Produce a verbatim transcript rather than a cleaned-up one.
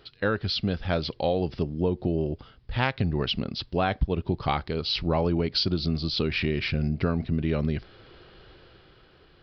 Erica Smith has all of the local PAC endorsements: Black Political Caucus, Raleigh Wake Citizens Association, Durham Committee on the